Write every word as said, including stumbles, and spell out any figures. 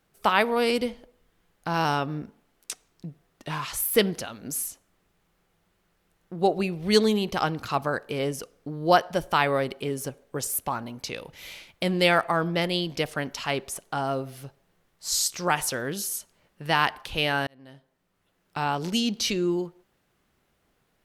thyroid um, uh, symptoms, what we really need to uncover is what the thyroid is responding to. And there are many different types of stressors that can uh, lead to